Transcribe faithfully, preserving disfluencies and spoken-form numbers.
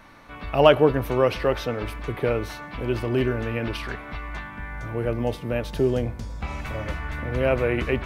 I like working for Rush Truck Centers because it is the leader in the industry. We have the most advanced tooling. Uh, we have a, a